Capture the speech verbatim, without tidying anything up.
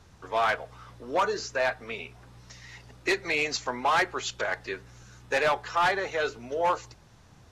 revival. What does that mean? It means, from my perspective, that Al-Qaeda has morphed